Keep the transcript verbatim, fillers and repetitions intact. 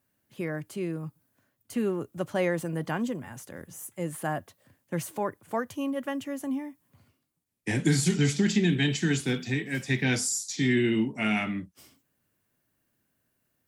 here to to the players and the dungeon masters is that there's four, fourteen adventures in here. Yeah, there's there's thirteen adventures that take take us to um,